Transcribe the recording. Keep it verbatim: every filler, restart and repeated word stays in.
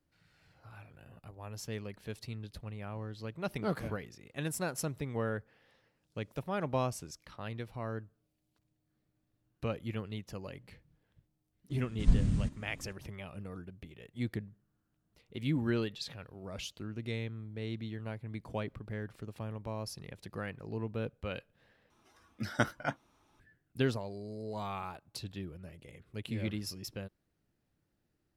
I don't know. I want to say like fifteen to twenty hours, like nothing okay. crazy. And it's not something where like the final boss is kind of hard, but you don't need to like, you don't need to like max everything out in order to beat it. You could, if you really just kind of rush through the game, maybe you're not going to be quite prepared for the final boss and you have to grind a little bit, but there's a lot to do in that game. Like you yeah. could easily spend